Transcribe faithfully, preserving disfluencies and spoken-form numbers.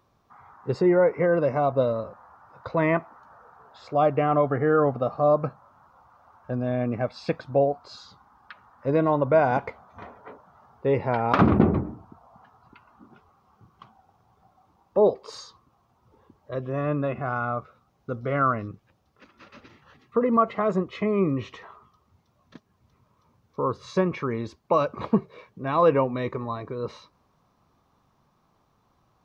You see right here they have the clamp, slide down over here over the hub, and then you have six bolts, and then on the back they have bolts, and then they have the bearing. Pretty much hasn't changed for centuries, but now they don't make them like this.